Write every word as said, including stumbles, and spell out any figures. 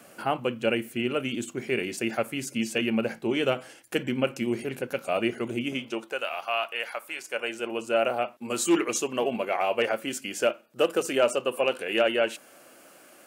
hanba jaray fiiladii isku xiraysay xafiiskiisa iyo madaxtooyada kadib markii uu xilka ka qaaday xoghayihii joogtada ahaa ee xafiiska ra'iisul wasaaraha mas-uul cusubna u magacaabay xafiiskiisa dadka siyaasadda falaqeeya ayaa